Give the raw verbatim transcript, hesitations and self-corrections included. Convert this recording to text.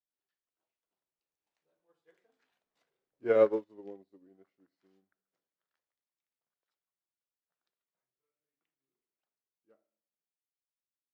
Yeah, those are the ones that we initially seen. Yeah.